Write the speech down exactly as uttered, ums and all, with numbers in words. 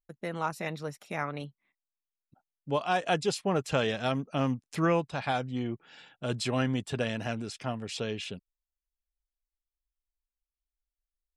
within Los Angeles County. Well, I, I just want to tell you, I'm I'm thrilled to have you uh, join me today and have this conversation.